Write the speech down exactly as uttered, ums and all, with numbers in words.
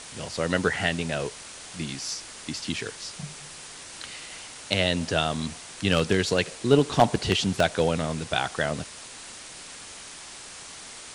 So I remember handing out these these T-shirts, and um, you know, there's like little competitions that go on in the background.